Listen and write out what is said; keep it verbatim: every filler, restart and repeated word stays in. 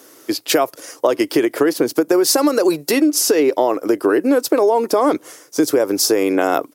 He's chuffed like a kid at Christmas. But there was someone that we didn't see on the grid, and it's been a long time since we haven't seen uh,